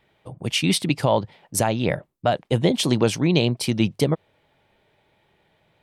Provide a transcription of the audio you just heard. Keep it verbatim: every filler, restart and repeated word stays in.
which used to be called Zaire, but eventually was renamed to the Democratic